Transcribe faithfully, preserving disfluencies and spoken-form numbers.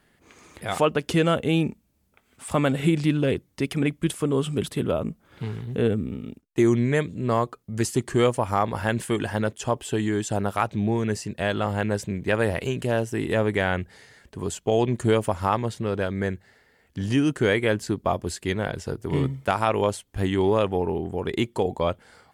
Ja. Folk, der kender en, fra man er helt lille af, det kan man ikke bytte for noget som helst i hele verden. Mm-hmm. Øhm, det er jo nemt nok, hvis det kører for ham, og han føler, at han er topseriøs, og han er ret moden af sin alder, og han er sådan, jeg vil have en kæreste, jeg vil gerne, du ved, sporten kører for ham og sådan noget der, men livet kører ikke altid bare på skinner, altså. Du mm. ved, der har du også perioder, hvor, du, hvor det ikke går godt.